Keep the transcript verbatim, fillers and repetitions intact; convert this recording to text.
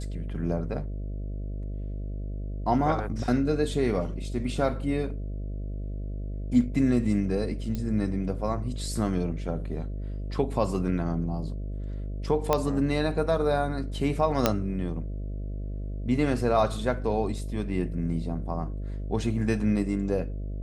gibi türlerde. Ama Evet. bende de şey var. İşte bir şarkıyı ilk dinlediğimde, ikinci dinlediğimde falan hiç ısınamıyorum şarkıya. Çok fazla dinlemem lazım. Çok fazla Hı. dinleyene kadar da yani keyif almadan dinliyorum. Biri mesela açacak da o istiyor diye dinleyeceğim falan. O şekilde dinlediğimde